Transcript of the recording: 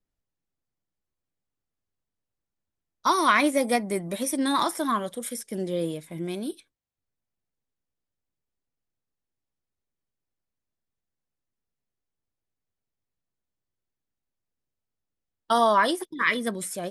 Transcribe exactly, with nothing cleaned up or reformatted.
اه عايزه اجدد بحيث ان انا اصلا على طول في اسكندريه، فاهماني؟ اه عايزه عايزه بصي،